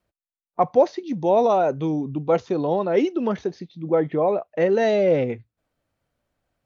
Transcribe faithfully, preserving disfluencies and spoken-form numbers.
a posse de bola do, do Barcelona e do Manchester City do Guardiola, ela é